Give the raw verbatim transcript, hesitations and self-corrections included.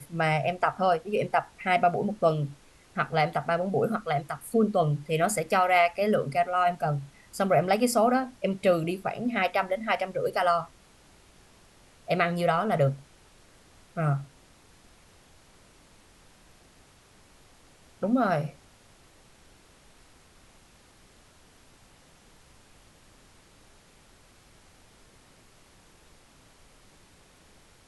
mà em tập thôi, ví dụ em tập hai ba buổi một tuần, hoặc là em tập ba bốn buổi, hoặc là em tập full tuần, thì nó sẽ cho ra cái lượng calo em cần. Xong rồi em lấy cái số đó em trừ đi khoảng hai trăm đến hai trăm rưỡi calo, em ăn nhiêu đó là được. À, đúng rồi.